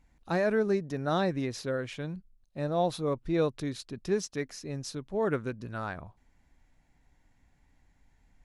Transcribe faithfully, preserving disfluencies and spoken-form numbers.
I utterly deny the assertion and also appeal to statistics in support of the denial.